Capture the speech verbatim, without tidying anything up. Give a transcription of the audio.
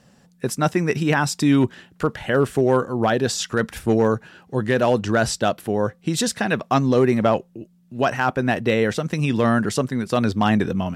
It's nothing that he has to prepare for or write a script for or get all dressed up for. He's just kind of unloading about what happened that day or something he learned or something that's on his mind at the moment.